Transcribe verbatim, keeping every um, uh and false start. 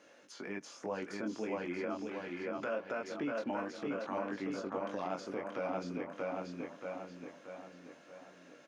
It's, it's like it's simply, like simply um, that that speaks more to the properties of the plastic than